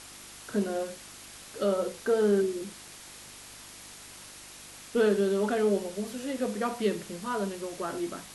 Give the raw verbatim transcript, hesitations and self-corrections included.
可能呃更对对对，我感觉我们公司是一个比较扁平化的那种管理吧。